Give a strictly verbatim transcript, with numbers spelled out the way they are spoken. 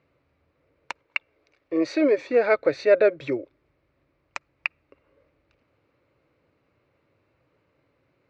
Nsi me fie ha kwasiada bio.